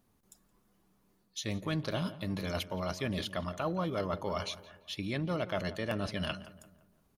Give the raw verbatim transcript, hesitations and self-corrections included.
Se encuentra entre las poblaciones Camatagua y Barbacoas, siguiendo la carretera nacional.